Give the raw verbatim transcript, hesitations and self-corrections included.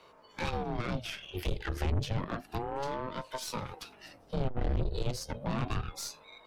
I like the Avenger of the new episode. He really is a badass.